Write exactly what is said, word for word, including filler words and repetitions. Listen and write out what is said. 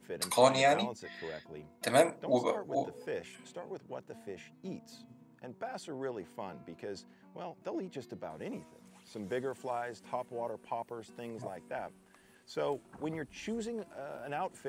قواني يعني تمام. و... And bass are really fun because, well, they'll eat just about anything. Some bigger flies, topwater poppers, things like that. So when you're choosing uh, an outfit